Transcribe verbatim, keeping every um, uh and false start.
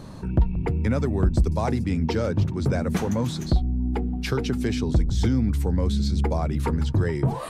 In other words, the body being judged was that of Formosus. Church officials exhumed Formosus's body from his grave